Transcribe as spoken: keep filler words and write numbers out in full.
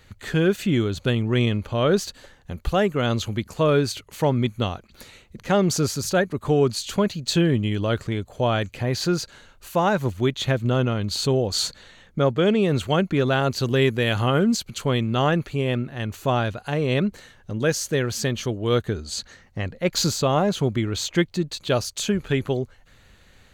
Curfew is being reimposed and playgrounds will be closed from midnight. It comes as the state records twenty-two new locally acquired cases, five of which have no known source. Melburnians won't be allowed to leave their homes between nine p.m. and five a.m. unless they're essential workers, and exercise will be restricted to just two people